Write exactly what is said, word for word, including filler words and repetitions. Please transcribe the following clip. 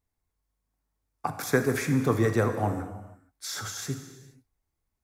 A především to věděl on. Co si